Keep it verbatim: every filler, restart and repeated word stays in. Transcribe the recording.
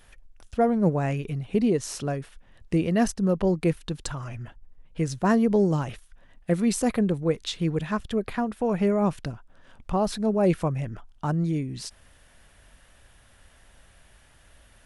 throwing away in hideous sloth the inestimable gift of time, his valuable life, every second of which he would have to account for hereafter, passing away from him unused.